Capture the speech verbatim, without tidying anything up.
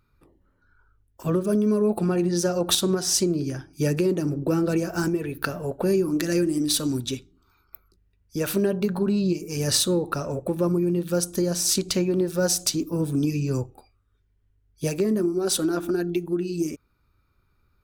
Oluvannyuma lw'okumaliriza okusoma siniya yagenda mu ggwanga lya America okweyongerayo n'emisomo gye. Yafuna diguli ye eyasooka okuva mu University ya City University of New York. Yagenda mu maaso n'afuna diguli ye